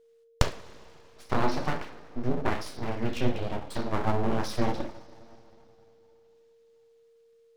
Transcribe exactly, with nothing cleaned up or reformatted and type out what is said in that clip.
Stala se tak vůbec největším výrobcem vagonů na světě.